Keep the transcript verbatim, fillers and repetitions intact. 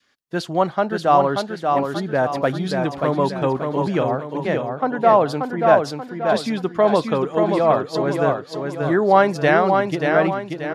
This one hundred dollars in free bets by using the promo code O B R. Again, one hundred dollars in free bets. Just use the promo code O B R. So as the year winds down, getting ready,